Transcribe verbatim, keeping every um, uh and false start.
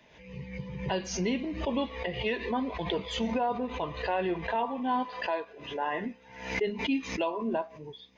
Als Nebenprodukt erhielt man unter Zugabe von Kaliumcarbonat, Kalk und Leim den tiefblauen Lackmus.